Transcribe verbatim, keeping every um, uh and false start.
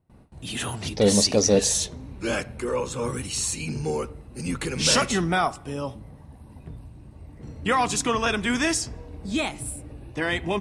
Что ему сказать? That girl's already seen more than you can imagine. Shut your mouth, Bill. You're all just gonna let him do this? Yes. There ain't one